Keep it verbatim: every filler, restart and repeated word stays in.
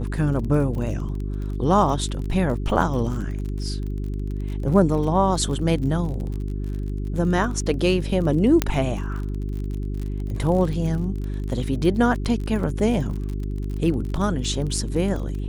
of Colonel Burwell lost a pair of plow lines. And when the loss was made known, the master gave him a new pair and told him that if he did not take care of them, he would punish him severely.